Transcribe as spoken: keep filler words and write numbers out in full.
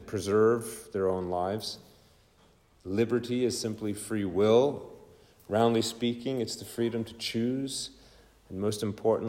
preserve their own lives. Liberty is simply free will. Roundly speaking, it's the freedom to choose. And most importantly,